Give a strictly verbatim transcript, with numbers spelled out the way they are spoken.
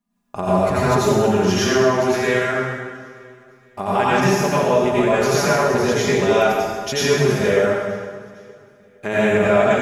Uh, Councilwoman Jiro was there. Uh, I did some of the, Sarah was there, she left. Jim was there. And, uh,